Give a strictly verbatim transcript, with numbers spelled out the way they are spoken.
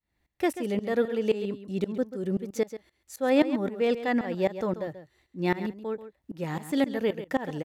സിലിണ്ടറുകളിലെയും ഇരുമ്പ് തുരുമ്പിച്ച് സ്വയം മുറിവേൽക്കാൻ വയ്യാത്തോണ്ട് ഞാനിപ്പോൾ ഗ്യാസ് സിലിണ്ടർ എടുക്കാറില്ല.